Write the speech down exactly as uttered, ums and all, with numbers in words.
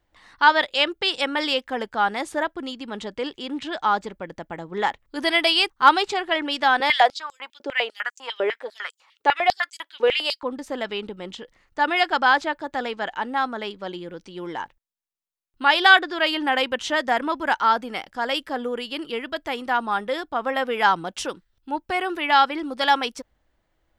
அவர் MP எம்எல்ஏக்களுக்கான சிறப்பு நீதிமன்றத்தில் இன்று ஆஜர்படுத்தப்பட உள்ளார். இதனிடையே அமைச்சர்கள் மீதான லஞ்ச ஒழிப்புத்துறை நடத்திய வழக்குகளை தமிழகத்திற்கு வெளியே கொண்டு செல்ல வேண்டும் என்று தமிழக பாஜக தலைவர் அண்ணாமலை வலியுறுத்தியுள்ளார். மயிலாடுதுறையில் நடைபெற்ற தர்மபுர ஆதீன கலைக்கல்லூரியின் எழுபத்தைந்தாம் ஆண்டு பவள விழா மற்றும் முப்பெரும் விழாவில் முதலமைச்சர்